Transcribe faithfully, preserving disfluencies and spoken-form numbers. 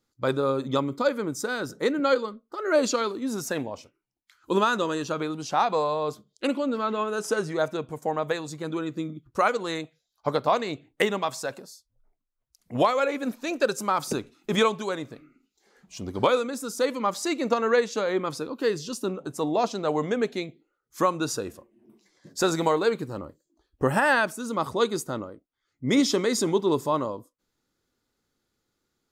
By the Yom Tovim it says, Ein Noilan, Tanarei Shoyla, uses the same lashon. And according to the Mandama that says you have to perform Avelos, you can't do anything privately. Hakatani, Ein Mafsekes. Why would I even think that it's mafsik if you don't do anything? Okay, it's just an, it's a lashon that we're mimicking from the Seifa. Says Gemara Levi Ketanoi. Perhaps this is a machlokes Tanoi. Misha Mesim Mutal Lefanov.